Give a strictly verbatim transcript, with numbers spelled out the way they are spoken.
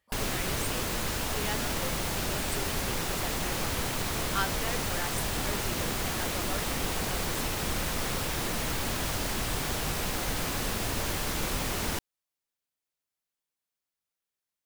তিৰানব্বৈ দশমিকৰ চৌবিশ তীৰ্থযাত্ৰাৰ বাবে আগ্ৰাৰ পৰা সিন্ধৰ জিলৈ এটা দলৰ নেতৃত্ব দিছিল।